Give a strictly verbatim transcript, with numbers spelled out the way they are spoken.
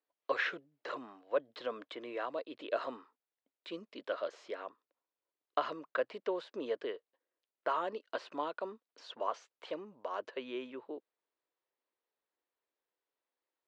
अशुद्धं वज्रं चिनुयाम इति अहं चिन्तितः स्याम्। अहं कथितोऽस्मि यत् तानि अस्माकं स्वास्थ्यं बाधयेयुः।